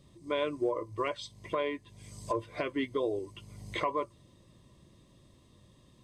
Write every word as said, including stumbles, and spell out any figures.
man wore a breastplate of heavy gold, covered